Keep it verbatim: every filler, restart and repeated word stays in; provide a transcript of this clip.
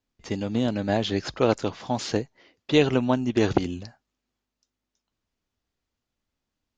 Il a été nommé en hommage à l'explorateur français Pierre Le Moyne d'Iberville.